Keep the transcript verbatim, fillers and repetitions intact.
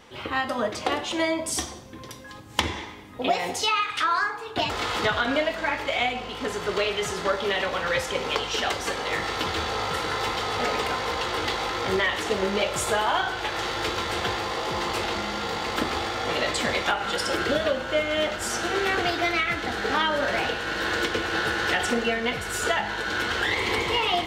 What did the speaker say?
paddle attachment. Whisk that all together. Now I'm gonna crack the egg because of the way this is working. I don't want to risk getting any shells in there. There we go. And that's gonna mix up. I'm gonna turn it up just a little bit. And then we're gonna add the flour egg. That's gonna be our next step. Okay.